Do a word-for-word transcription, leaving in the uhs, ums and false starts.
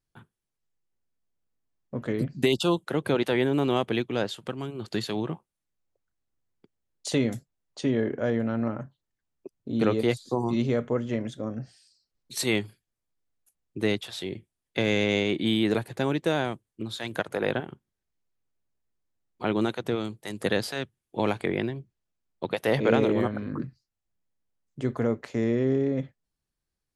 Ok, De hecho, creo que ahorita viene una nueva película de Superman, no estoy seguro. sí, sí, hay una nueva Creo y que es es como... dirigida por James Gunn. Sí, de hecho sí. Eh, y de las que están ahorita, no sé, en cartelera, alguna que te, te interese o las que vienen, o que estés esperando alguna película. Em, yo creo que